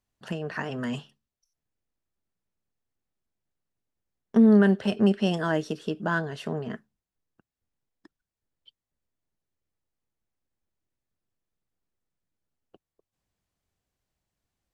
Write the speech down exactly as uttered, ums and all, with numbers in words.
เพลงไทยไหมอืมมันเพลงมีเพลงอะไรคิดๆบ้างอะช่วงเนี้ย